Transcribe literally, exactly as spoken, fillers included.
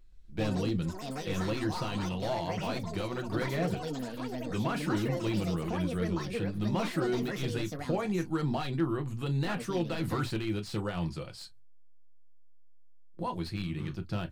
Ben Lehman, and later signed into law by Governor Greg Abbott. The mushroom, Lehman wrote in his resolution, the mushroom is a poignant reminder of the natural diversity that surrounds us. What was he eating at the time?